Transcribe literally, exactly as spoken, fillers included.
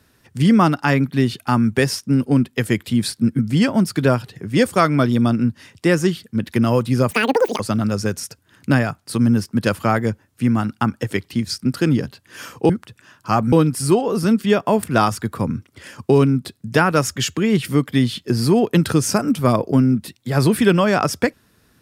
wie man eigentlich am besten und effektivsten wir uns gedacht, wir fragen mal jemanden, der sich mit genau dieser Frage beruflich auseinandersetzt. Naja, zumindest mit der Frage, wie man am effektivsten trainiert. Und, haben. und so sind wir auf Lars gekommen. Und da das Gespräch wirklich so interessant war und ja so viele neue Aspekte